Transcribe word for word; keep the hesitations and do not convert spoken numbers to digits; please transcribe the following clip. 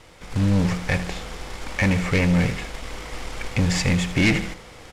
move at any frame rate in the same speed.